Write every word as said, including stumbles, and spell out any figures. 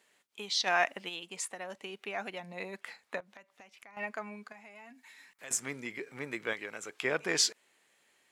és a régi sztereotípia, hogy a nők többet pletykálnak a munkahelyen. Ez mindig, mindig megjön ez a kérdés.